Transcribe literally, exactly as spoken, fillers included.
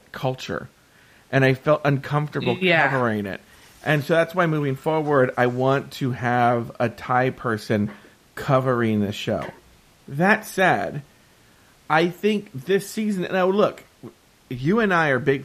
culture. And I felt uncomfortable yeah. covering it. And so that's why moving forward, I want to have a Thai person covering the show. That said, I think this season... Now, look, you and I are big